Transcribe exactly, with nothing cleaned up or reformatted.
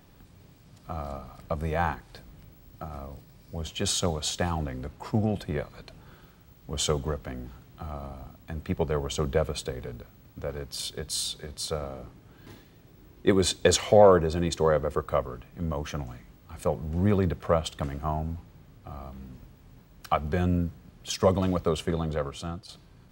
uh, of the act uh, was just so astounding. The cruelty of it was so gripping, uh, and people there were so devastated that it's it's it's uh, it was as hard as any story I've ever covered emotionally. I felt really depressed coming home. Um, I've been struggling with those feelings ever since.